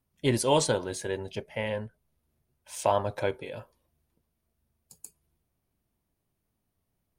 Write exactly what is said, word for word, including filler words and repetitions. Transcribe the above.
It is also listed in the Japan Pharmacopoeia.